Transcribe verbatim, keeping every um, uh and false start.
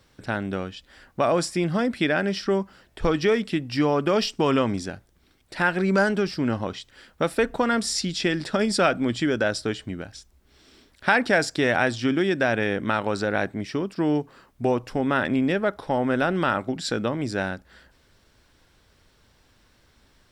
تن داشت و آستین‌های پیرهنش رو تا جایی که جا داشت بالا میزد، تقریباً تا شونه هاش، و فکر کنم سی چل تایی ساعت مچی به دستاش میبست. هر کس که از جلوی در مغازه رد میشد رو با طمأنینه و کاملا معقول صدا میزد